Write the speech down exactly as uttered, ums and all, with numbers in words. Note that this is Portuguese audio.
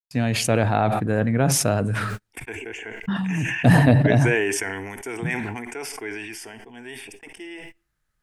Tinha uma história rápida, era engraçado. Pois é, isso, é muitas lembra muitas coisas de sonho, pelo menos a gente tem que